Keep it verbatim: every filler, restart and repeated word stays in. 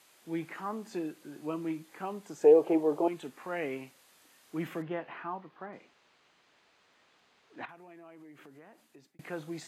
we come to, when we come to say, okay, we're going to pray, we forget how to pray. How do I know we forget? It's because we